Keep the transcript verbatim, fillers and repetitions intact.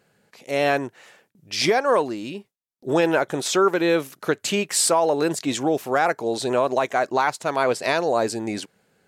And generally, when a conservative critiques Saul Alinsky's Rule for Radicals, you know, like I, last time I was analyzing these,